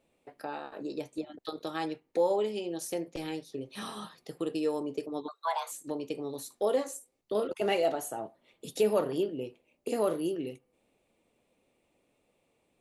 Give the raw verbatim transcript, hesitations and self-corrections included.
Acá, y ellas llevan tantos años, pobres e inocentes ángeles. ¡Ah! Te juro que yo vomité como dos horas, vomité como dos horas todo lo que me había pasado. Es que es horrible, es horrible.